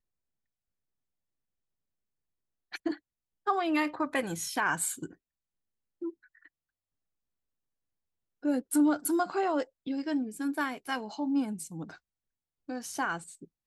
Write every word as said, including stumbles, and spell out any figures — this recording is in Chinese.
他们应该会被你吓死。对，怎么怎么会有有一个女生在在我后面什么的，会吓死。